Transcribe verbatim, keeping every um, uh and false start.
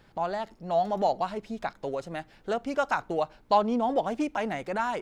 ตอนแรกน้องมาบอกว่าให้พี่กักตัวใช่ไหมแล้วพี่ก็กักตัวตอนนี้น้องบอกให้พี่ไปไหนก็ได้